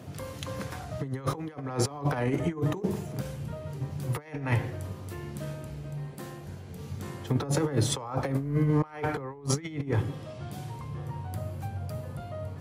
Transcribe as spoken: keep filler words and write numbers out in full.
Mình nhớ không nhầm là do cái YouTube ven này. Chúng ta sẽ phải xóa cái micro G đi à.